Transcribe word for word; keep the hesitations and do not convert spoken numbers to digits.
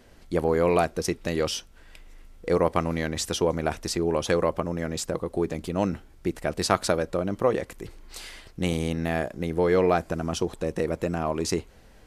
Ja voi olla, että sitten jos Euroopan unionista Suomi lähtisi ulos Euroopan unionista, joka kuitenkin on pitkälti saksavetoinen projekti, niin, niin voi olla, että nämä suhteet eivät enää olisi